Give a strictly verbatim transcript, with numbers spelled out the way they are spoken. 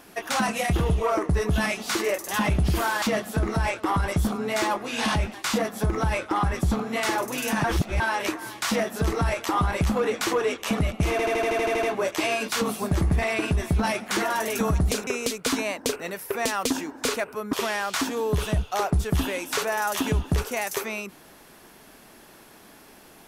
The cognac will work the night shift. Hype, try shed some light on it. So now we hype, shed some light on it. So now we hype on it. Shed some light on it. Put it, put it in the air with angels when the pain is like chronic. You did it again, then it found you. Kept them crown jewels and up to face value. Caffeine.